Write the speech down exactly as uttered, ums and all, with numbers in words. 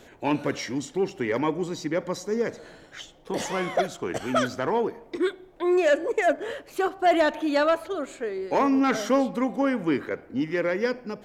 Он почувствовал, что я могу за себя постоять. Что с вами происходит? Вы не здоровы? Нет, нет, все в порядке, я вас слушаю. Он нашел другой выход, невероятно